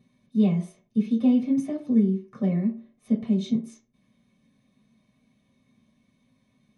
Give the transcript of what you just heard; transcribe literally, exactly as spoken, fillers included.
"Yes, if he gave himself leave, Clara," said Patience.